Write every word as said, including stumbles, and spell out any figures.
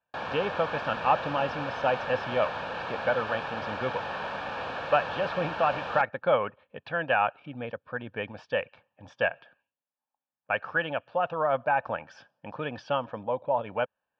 Dave focused on optimizing the site's S E O to get better rankings in Google. But just when he thought he'd cracked the code, it turned out he'd made a pretty big mistake instead. By creating a plethora of backlinks, including some from low-quality web